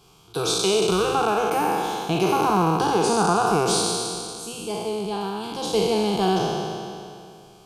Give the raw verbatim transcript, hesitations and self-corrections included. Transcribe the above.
Entonces, el problema radica en que faltan voluntarios en la Palacios. Sí, se hace un llamamiento especialmente a las...